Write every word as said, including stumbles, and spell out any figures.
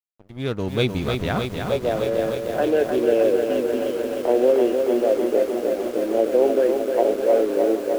ဒီပြီးတော့မိတ်ပြီပါဗျာအဲ့ဒါဒီလေအောင်ဝေးကိုလာပြီးတော့နောက်ဆုံးပိတ်အောင်ပါလို့